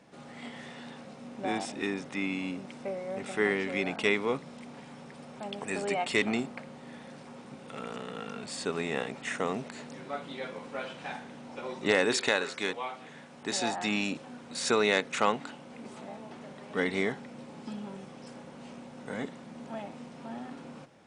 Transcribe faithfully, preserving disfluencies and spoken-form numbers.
This is the inferior, inferior vena cava. This is the kidney, uh, celiac trunk. Yeah, this cat is good. This is the celiac trunk, right here. Mm-hmm. Right? Wait, what?